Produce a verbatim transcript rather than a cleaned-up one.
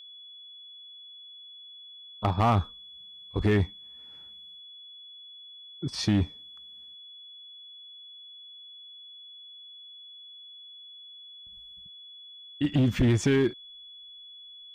Ajá, ok, sí, y, y fíjese,